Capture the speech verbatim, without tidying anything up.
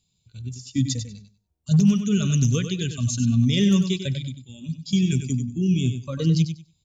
this future. அது மட்டும் இல்லாம இந்த வெர்டிகல் ஃபங்க்ஷன் நம்ம மேல் நோக்கியே கட்டிட்டு போவோம், கீழ் நோக்கி பூமியை குடஞ்சி